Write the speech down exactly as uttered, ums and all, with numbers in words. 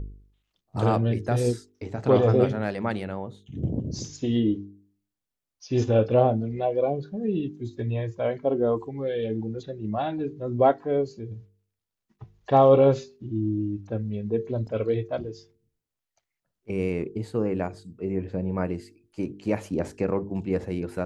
Ah, Realmente estás, estás fuera trabajando allá en de, Alemania, ¿no vos? sí, sí estaba trabajando en una granja y pues tenía, estaba encargado como de algunos animales, unas vacas, eh, cabras y también de plantar vegetales. Eh, eso de las, de los animales, ¿qué, qué hacías? ¿Qué rol cumplías ahí? O sea,